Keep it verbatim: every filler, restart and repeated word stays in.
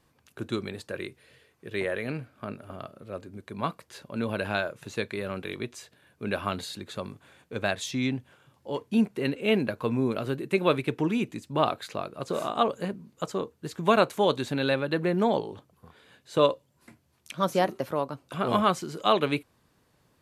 kulturminister i, i regeringen. Han har relativt mycket makt och nu har det här försöket genomdrivits under hans liksom översyn. Och inte en enda kommun, alltså tänk på vilket politiskt bakslag. Alltså, all, alltså det skulle vara tvåtusen, det blev noll. Så hans hjärtefråga. Han, och hans allra viktigaste